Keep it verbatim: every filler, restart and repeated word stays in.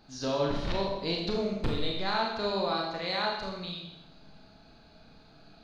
zolfo è dunque legato a tre atomi